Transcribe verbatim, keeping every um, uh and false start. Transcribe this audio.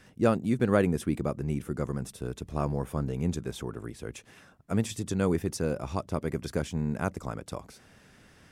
Jan, you've been writing this week about the need for governments to, to plow more funding into this sort of research. I'm interested to know if it's a, a hot topic of discussion at the climate talks.